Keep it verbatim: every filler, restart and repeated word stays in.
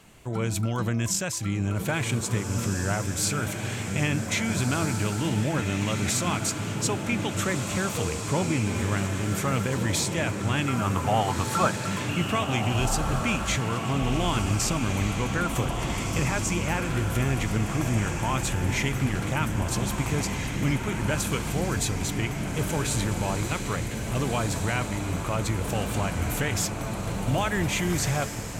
was more of a necessity than a fashion statement for your average serf, and shoes amounted to a little more than leather socks, so people tread carefully, probing the ground in front of every step, landing on the ball of the foot. You probably do this at the beach or on the lawn in summer when you go barefoot. It has the added advantage of improving your posture and shaping your calf muscles because when you put your best foot forward, so to speak, it forces your body upright. Otherwise, gravity will cause you to fall flat on your face. Modern shoes have